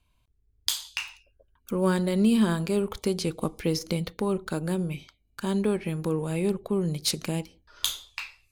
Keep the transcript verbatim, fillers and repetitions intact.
Rwanda n'eihanga eririkutegyekwa Purezidenti Paul Kagame kandi orurembo rwayo orukuru ni Kigali.